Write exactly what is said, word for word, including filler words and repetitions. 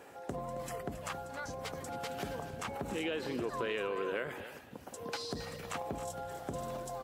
You guys can go play it over there.